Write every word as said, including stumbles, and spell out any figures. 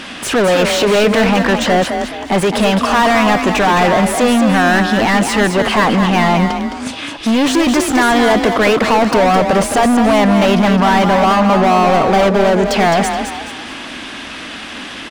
Relief, she waved her handkerchief as he came clattering up the drive, and seeing her, he answered with hat in hand. He usually dismounted at the great hall door, but a sudden whim made him ride along the wall that lay below the terrace.